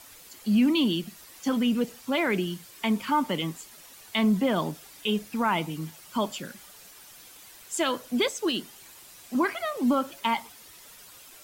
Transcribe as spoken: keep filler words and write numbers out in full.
you need to lead with clarity and confidence and build a thriving culture. So this week, we're going to look at